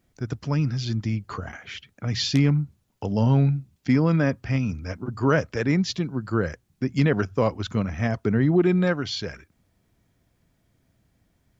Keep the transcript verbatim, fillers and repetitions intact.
that the plane has indeed crashed. And I see him alone, feeling that pain, that regret, that instant regret that you never thought was going to happen, or you would have never said it.